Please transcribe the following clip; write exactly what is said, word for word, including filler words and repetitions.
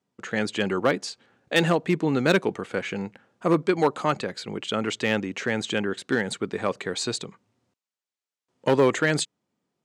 transgender rights and help people in the medical profession have a bit more context in which to understand the transgender experience with the healthcare system. Although trans